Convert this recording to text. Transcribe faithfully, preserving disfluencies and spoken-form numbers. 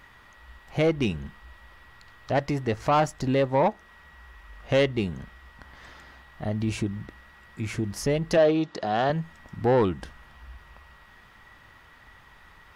heading. That is the first level heading, and you should you should center it and bold.